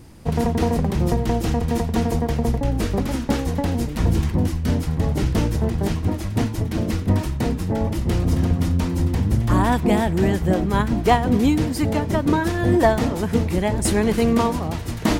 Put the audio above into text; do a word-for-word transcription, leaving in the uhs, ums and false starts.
I've got rhythm, I've got music, I've got my love. Who could ask for anything more?